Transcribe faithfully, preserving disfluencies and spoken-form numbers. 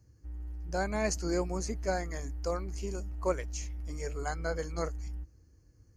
Dana estudió música en el Thornhill College, en Irlanda del Norte.